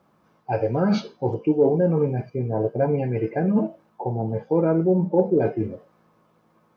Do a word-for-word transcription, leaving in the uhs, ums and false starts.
Además, obtuvo una nominación al Grammy americano como mejor álbum pop latino.